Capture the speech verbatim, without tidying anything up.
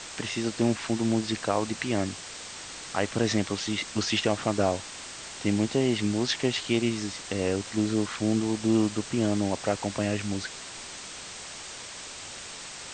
precisa ter um fundo musical de piano. Aí, por exemplo, o System of a Down tem muitas músicas que eles é, utilizam o fundo do, do piano para acompanhar as músicas.